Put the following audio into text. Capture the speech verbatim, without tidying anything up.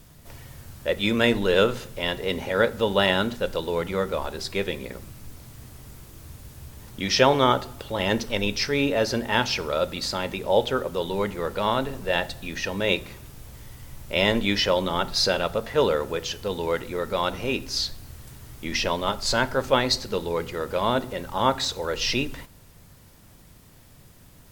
that you may live and inherit the land that the Lord your God is giving you. You shall not plant any tree as an Asherah beside the altar of the Lord your God that you shall make. And you shall not set up a pillar which the Lord your God hates. You shall not sacrifice to the Lord your God an ox or a sheep